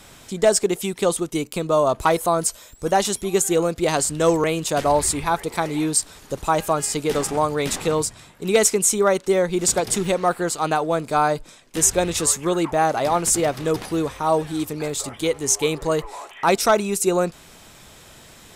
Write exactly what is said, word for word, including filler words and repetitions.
He does get a few kills with the Akimbo uh, Pythons, but that's just because the Olympia has no range at all, so you have to kind of use the Pythons to get those long-range kills. And you guys can see right there, he just got two hit markers on that one guy. This gun is just really bad. I honestly have no clue how he even managed to get this gameplay. I try to use the Olympia